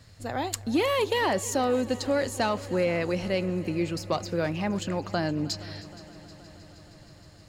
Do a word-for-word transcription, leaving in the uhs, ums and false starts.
Is that right? Yeah, yeah. So the tour itself, we're, we're hitting the usual spots. We're going Hamilton, Auckland,